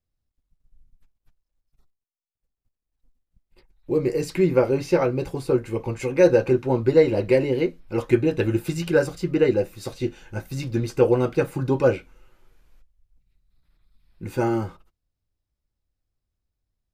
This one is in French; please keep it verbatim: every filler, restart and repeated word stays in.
Ouais, mais est-ce qu'il va réussir à le mettre au sol? Tu vois, quand tu regardes à quel point Bella il a galéré, alors que Bella, t'as vu le physique qu'il a sorti. Bella, il a fait sorti un physique de Mister Olympia full dopage. Il fait un.